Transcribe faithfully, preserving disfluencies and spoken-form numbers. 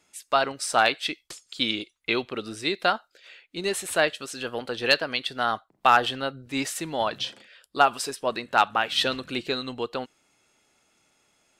para um site que eu produzi, tá? E nesse site vocês já vão estar diretamente na página desse mod. Lá vocês podem estar baixando, clicando no botão